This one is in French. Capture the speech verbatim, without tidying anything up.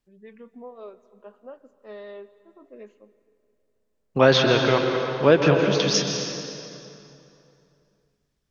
le développement euh, de son personnage, ce serait très intéressant. Ouais, je suis d'accord. Ouais, puis en plus, tu sais.